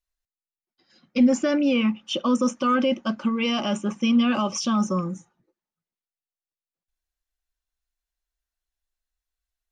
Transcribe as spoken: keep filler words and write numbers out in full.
In the same year, she also started a career as a singer of chansons.